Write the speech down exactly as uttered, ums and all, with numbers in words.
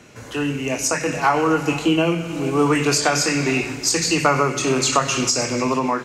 During the uh, second hour of the keynote, we will be discussing the sixty-five oh two instruction set in a little more